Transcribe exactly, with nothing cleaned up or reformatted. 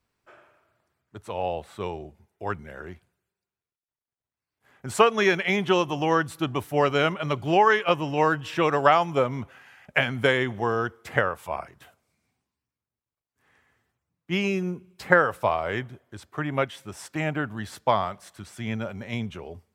It's all so ordinary. And suddenly an angel of the Lord stood before them, and the glory of the Lord showed around them, and they were terrified. Being terrified is pretty much the standard response to seeing an angel